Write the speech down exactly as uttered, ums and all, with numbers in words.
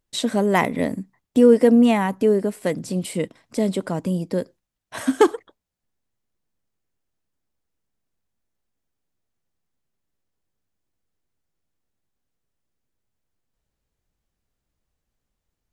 适合懒人，丢一个面啊，丢一个粉进去，这样就搞定一顿。